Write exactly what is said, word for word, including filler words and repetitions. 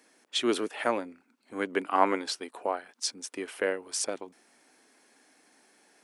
She was with Helen, who had been ominously quiet since the affair was settled.